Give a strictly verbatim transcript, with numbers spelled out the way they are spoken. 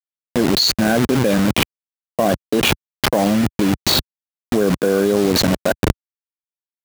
It was snagged and damaged by fish trawling fleets where burial was ineffective.